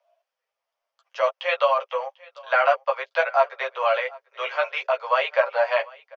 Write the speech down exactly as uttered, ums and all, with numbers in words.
ਚੌਥੇ ਦੌਰ ਤੋਂ ਲਾੜਾ ਪਵਿੱਤਰ ਅੱਗ ਦੇ ਦੁਆਲੇ ਦੁਲਹਨ ਦੀ ਅਗਵਾਈ ਕਰਦਾ ਹੈ।